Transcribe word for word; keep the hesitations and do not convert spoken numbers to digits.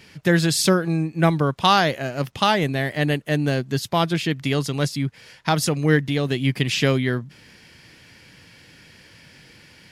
there's a certain number of pie uh, of pie in there, and and the the sponsorship deals, unless you have some weird deal that you can show your